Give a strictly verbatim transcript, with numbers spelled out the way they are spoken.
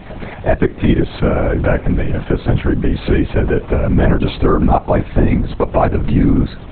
Epictetus, uh, back in the fifth century B C, said that uh, men are disturbed not by things, but by the views